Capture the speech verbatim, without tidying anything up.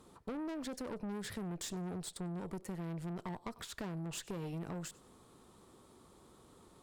Ondanks dat er opnieuw schermutselingen ontstonden op het terrein van de Al-Aqsa moskee in Oost